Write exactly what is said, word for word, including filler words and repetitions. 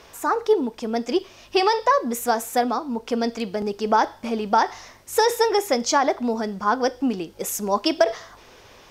असम के मुख्यमंत्री हिमंता बिस्वा शर्मा मुख्यमंत्री बनने के बाद पहली बार सरसंघ संचालक मोहन भागवत मिले। इस मौके पर